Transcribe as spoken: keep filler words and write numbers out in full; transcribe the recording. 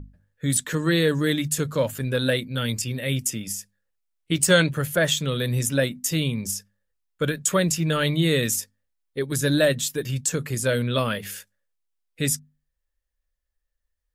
whose career really took off in the late nineteen eighties. He turned professional in his late teens, but at twenty-nine years, it was alleged that he took his own life. His